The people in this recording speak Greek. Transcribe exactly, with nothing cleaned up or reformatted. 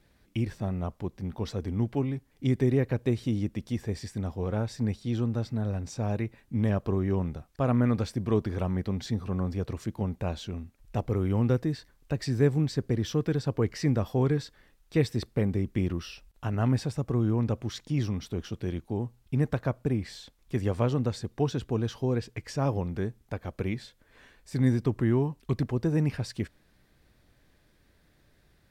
Ήρθαν από την Κωνσταντινούπολη, η εταιρεία κατέχει ηγετική θέση στην αγορά, συνεχίζοντας να λανσάρει νέα προϊόντα, παραμένοντας στην πρώτη γραμμή των σύγχρονων διατροφικών τάσεων. Τα προϊόντα της ταξιδεύουν σε περισσότερες από εξήντα χώρες και στις πέντε ηπείρους. Ανάμεσα στα προϊόντα που σκίζουν στο εξωτερικό είναι τα Caprice και διαβάζοντας σε πόσες πολλές χώρες εξάγονται τα Caprice, συνειδητοποιώ ότι ποτέ δεν είχα σκεφτεί